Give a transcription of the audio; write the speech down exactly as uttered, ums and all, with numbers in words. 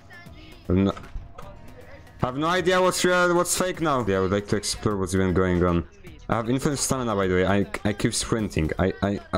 No, I have no idea what's real, what's fake now. Yeah, I would like to explore what's even going on. I have infinite stamina, by the way. I I keep sprinting. I I